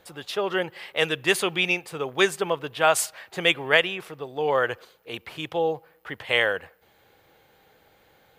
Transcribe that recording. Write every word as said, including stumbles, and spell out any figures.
to the children, and the disobedient to the wisdom of the just, to make ready for the Lord a people prepared.